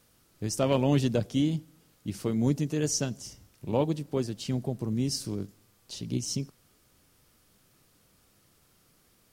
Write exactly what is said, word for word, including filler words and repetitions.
Eu estava longe daqui e foi muito interessante. Logo depois eu tinha um compromisso, eu cheguei cinco